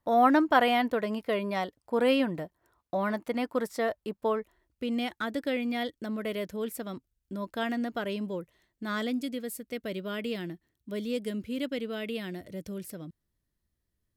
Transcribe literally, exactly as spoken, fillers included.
ഓണം പറയാൻ തുടങ്ങിക്കഴിഞ്ഞാൽ കുറേയുണ്ട്. ഓണത്തിനെക്കുറിച്ച് ഇപ്പോൾ പിന്നെ അത് കഴിഞ്ഞാൽ നമ്മുടെ രഥോത്സവം നോക്കാണെന്ന് പറയുമ്പോൾ നാലഞ്ച് ദിവസത്തെ പരിപാടിയാണ്, വലിയ ഗംഭീര പരിപാടിയാണ് രഥോത്സവം.